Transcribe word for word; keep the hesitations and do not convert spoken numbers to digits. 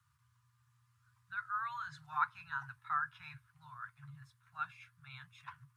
The Earl is walking on the parquet floor in his plush mansion.